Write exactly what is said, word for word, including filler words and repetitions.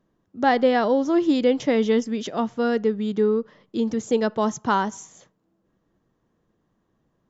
but there are also hidden treasures which offer the window into Singapore's past